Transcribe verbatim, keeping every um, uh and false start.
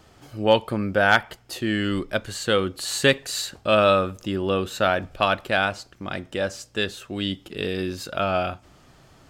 Welcome back to episode six of the Low Side Podcast. My guest this week is uh,